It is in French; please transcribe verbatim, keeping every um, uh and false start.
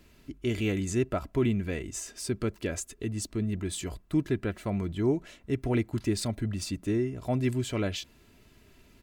est réalisé par Pauline Weiss. Ce podcast est disponible sur toutes les plateformes audio et pour l'écouter sans publicité, rendez-vous sur la chaîne